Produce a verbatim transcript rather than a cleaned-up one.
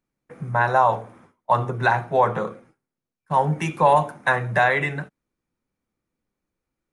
Mallow on the Blackwater, County Cork and died in